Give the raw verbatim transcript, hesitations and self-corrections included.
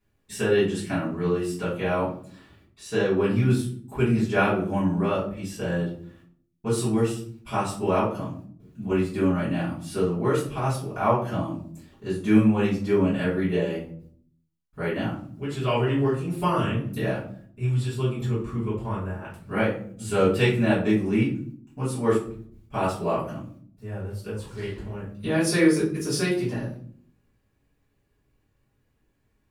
He said it just kinda really stuck out. He said when he was quitting his job at Gorman Rupp, he said, "What's the worst possible outcome?" What he's doing right now. So the worst possible outcome is doing what he's doing every day right now. Which is already working fine. Yeah. He was just looking to improve upon that. Right. So taking that big leap, what's the worst possible outcome? Yeah, that's that's a great point. Yeah, I'd say it was a, it's a safety net.